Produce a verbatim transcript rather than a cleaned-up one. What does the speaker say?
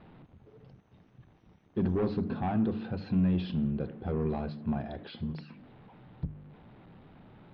It was a kind of fascination that paralyzed my actions.